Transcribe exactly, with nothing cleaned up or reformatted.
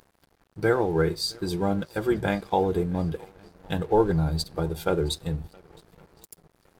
Barrel Race is run every bank holiday Monday and organized by the Feathers Inn.